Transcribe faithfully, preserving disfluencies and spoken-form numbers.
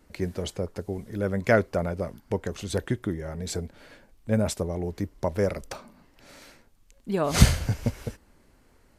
Kiintoista, että kun Eleven käyttää näitä poikkeuksellisia kykyjä, niin sen nenästä valuu tippa verta. Joo.